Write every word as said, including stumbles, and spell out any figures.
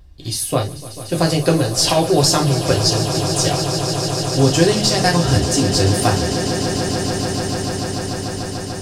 一算就发现根本超过商品本身的评价。我觉得因为现在大家都很竞争泛滥。